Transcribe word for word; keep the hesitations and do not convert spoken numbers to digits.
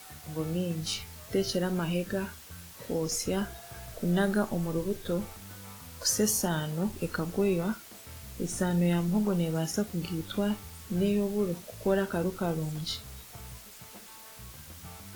ngo mingi kuteekera amahega kwosya kunaga omu rubuto kusa esaano ekagweywa esaano ya muhogo neebaasa kugiitwa n'ey'oburo kukora akaru karungi